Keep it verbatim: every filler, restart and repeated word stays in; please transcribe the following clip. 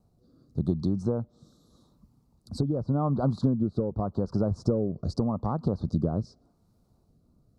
the good dudes there. So yeah, so now I'm, I'm just going to do a solo podcast because I still I still want to podcast with you guys.